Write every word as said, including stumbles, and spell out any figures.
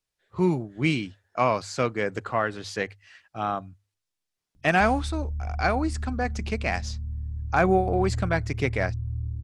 Who we? Oh, so good. The cars are sick. Um, and I also I always come back to Kick-Ass. I will always come back to Kick-Ass.